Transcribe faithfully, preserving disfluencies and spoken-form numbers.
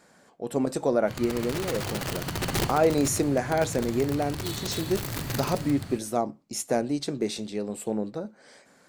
Otomatik olarak yenileniyor ya kontrat. Aynı isimle her sene yenilendiği için şimdi daha büyük bir zam istendiği için beşinci yılın sonunda